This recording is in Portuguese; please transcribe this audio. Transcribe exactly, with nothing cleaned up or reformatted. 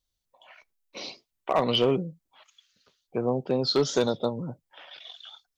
Pá, mas olha, cada um tem a sua cena também.